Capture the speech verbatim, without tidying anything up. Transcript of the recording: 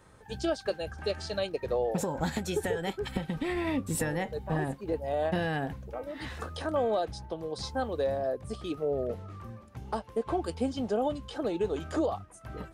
いちわしかね活躍してないんだけど、そう実際はね実際はね大好きでね、うん、プラゴニックキャノンはちょっともう推しなので、ぜひもうあえ今回展示にドラゴニックキャノンいるの行くわっつって